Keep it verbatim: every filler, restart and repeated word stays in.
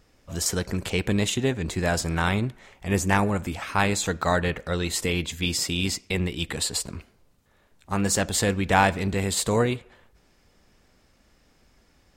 of the Silicon Cape Initiative in two thousand nine and is now one of the highest regarded early-stage V Cs in the ecosystem. On this episode, we dive into his story,